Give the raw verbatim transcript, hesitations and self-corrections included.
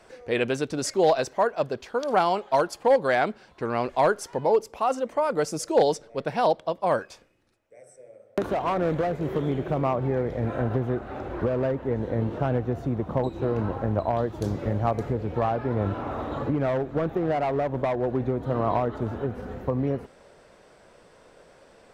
Paid a visit to the school as part of the Turnaround Arts program. Turnaround Arts promotes positive progress in schools with the help of art. It's an honor and blessing for me to come out here and, and visit Red Lake and, and kind of just see the culture and, and the arts and, and how the kids are thriving. And, you know, one thing that I love about what we do at Turnaround Arts is, is for me, it's